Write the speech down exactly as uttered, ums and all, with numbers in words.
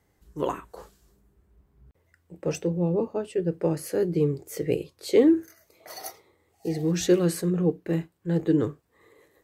vlagu. Pošto u ovo hoću da posadim cveće, izbušila sam rupe na dnu.